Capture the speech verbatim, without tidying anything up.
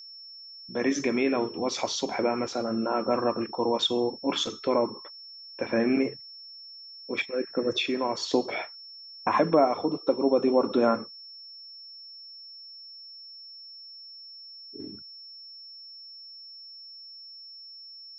باريس جميلة، واصحى الصبح بقى مثلا اجرب الكرواسون قرص الطرب، انت فاهمني، وشوية كابتشينو على الصبح. احب اخد التجربة دي برضو يعني.